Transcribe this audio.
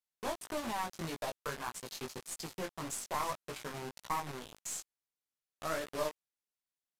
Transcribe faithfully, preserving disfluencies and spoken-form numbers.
Let's go now to New Bedford, Massachusetts, to hear from scallop fisherman Tom Weeks. All right, well,